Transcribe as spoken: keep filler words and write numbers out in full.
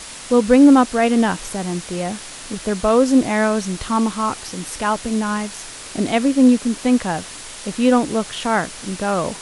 "We'll bring them up right enough," said Anthea, "with their bows and arrows and tomahawks and scalping knives and everything you can think of, if you don't look sharp and go."